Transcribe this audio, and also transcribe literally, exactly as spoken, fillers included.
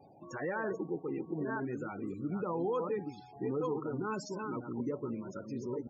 tayari uko kwenye kumi na nane za adhabu. Muda wote unaweza ukanaswa na kuingia kwenye matatizo